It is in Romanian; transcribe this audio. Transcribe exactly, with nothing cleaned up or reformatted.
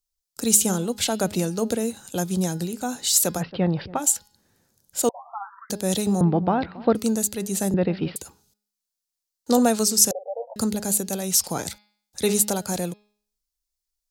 Cristian Lupșa, Gabriel Dobre, Lavinia Glica și Sebastian Ispas sau pe Raymond Bobar vorbind despre design de revistă. Nu-l mai văzuse când plecase de la Esquire, revistă la care lucra.